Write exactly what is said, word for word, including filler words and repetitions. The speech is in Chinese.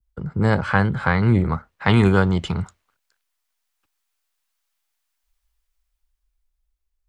那韩韩语嘛，韩语歌你听吗？